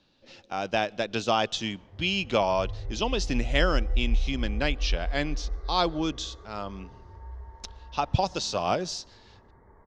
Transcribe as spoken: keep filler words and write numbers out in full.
Uh, that, that desire to be God is almost inherent in human nature. And I would um, hypothesize